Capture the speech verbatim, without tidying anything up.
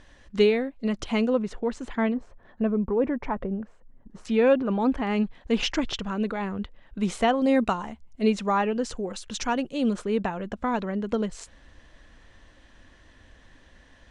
There, in a tangle of his horse's harness and of embroidered trappings, the Sieur de la Montaigne lay stretched upon the ground, with his saddle near by, and his riderless horse was trotting aimlessly about at the farther end of the lists.